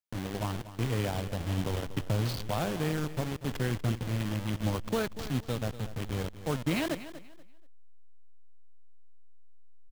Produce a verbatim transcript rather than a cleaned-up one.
and they want the A I to handle it because, why? They are a publicly traded company and they need more clicks, and so that's what they do. Organic.